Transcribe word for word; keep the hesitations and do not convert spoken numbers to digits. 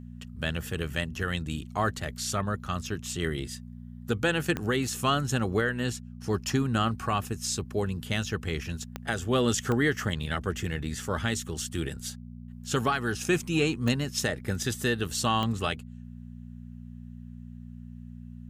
benefit event during the Artex Summer Concert Series. The benefit raised funds and awareness for two nonprofits supporting cancer patients, as well as career training opportunities for high school students. Survivor's fifty-eight minute set consisted of songs like